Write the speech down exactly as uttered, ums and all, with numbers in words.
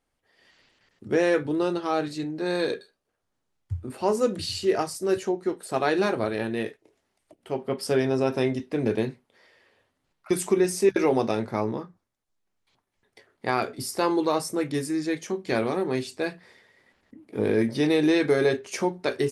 Ve bunların haricinde fazla bir şey aslında çok yok. Saraylar var yani. Topkapı Sarayı'na zaten gittim dedin. Kız Kulesi Roma'dan kalma. Ya İstanbul'da aslında gezilecek çok yer var ama işte e, geneli böyle çok da